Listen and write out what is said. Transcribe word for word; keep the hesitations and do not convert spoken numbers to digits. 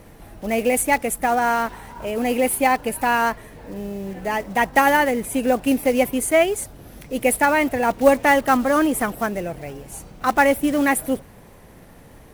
Una iglesia que estaba, eh, una iglesia que está mm, da, datada del siglo quince dieciséis y que estaba entre la Puerta del Cambrón y San Juan de los Reyes. Ha aparecido una estructura